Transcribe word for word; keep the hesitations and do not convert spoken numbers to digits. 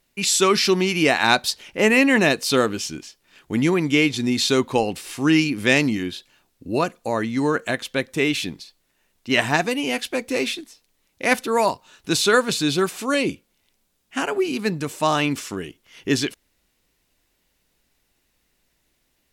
social media apps, and internet services. When you engage in these so-called free venues, what are your expectations? Do you have any expectations? After all, the services are free. How do we even define free? Is it